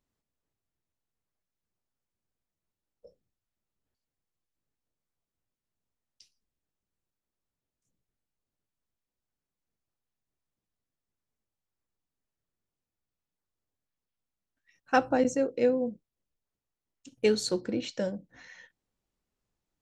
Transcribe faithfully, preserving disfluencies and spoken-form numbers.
Rapaz, eu, eu, eu sou cristã,